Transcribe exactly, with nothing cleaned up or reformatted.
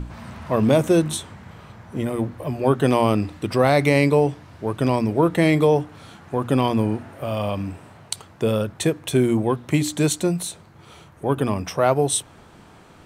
our methods. You know, I'm working on the drag angle, working on the work angle, working on the, um, the tip to workpiece distance, working on travels.